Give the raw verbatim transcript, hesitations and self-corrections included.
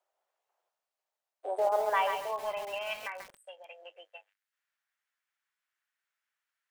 जो हम नाइट को करेंगे नाइट से करेंगे, ठीक है।